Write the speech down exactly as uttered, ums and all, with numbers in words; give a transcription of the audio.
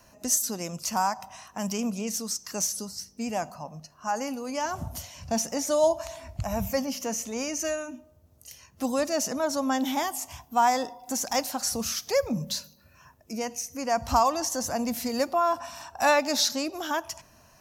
bis zu dem Tag, an dem Jesus Christus wiederkommt. Halleluja. Das ist so, wenn ich das lese, berührt es immer so mein Herz, weil das einfach so stimmt. Jetzt, wie der Paulus das an die Philipper äh, geschrieben hat,